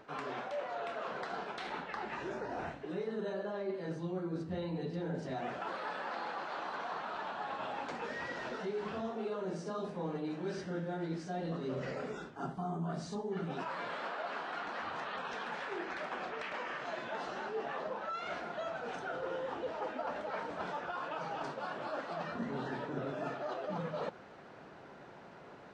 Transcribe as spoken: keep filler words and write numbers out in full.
Later that night, as Lori was paying the dinner tab, he called me on his cell phone and he whispered very excitedly, "I found my soulmate."